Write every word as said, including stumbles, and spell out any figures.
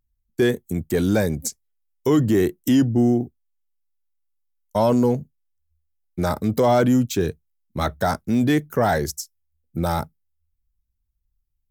Malite nke Lent, oge ibu ọnụ na ntụgharị uche maka Ndị Kraịst na